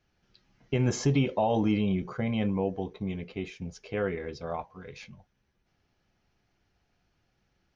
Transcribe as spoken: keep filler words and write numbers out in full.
In the city all leading Ukrainian mobile communications carriers are operational.